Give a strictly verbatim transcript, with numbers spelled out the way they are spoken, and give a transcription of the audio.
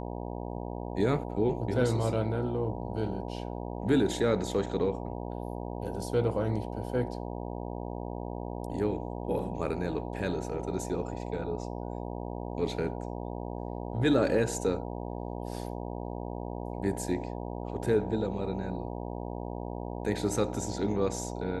Ja, wo? Wie Hotel Maranello Village. Village, ja, das schaue ich gerade auch. Ja, das wäre doch eigentlich perfekt. Jo, boah, Maranello Palace, Alter, das sieht auch richtig geil aus. Wahrscheinlich. Villa Esther. Witzig. Hotel Villa Maranello. Denkst du, das hat, das ist irgendwas, äh,